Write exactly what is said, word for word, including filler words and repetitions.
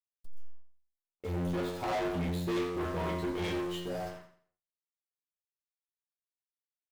And just how do you think we're going to manage that?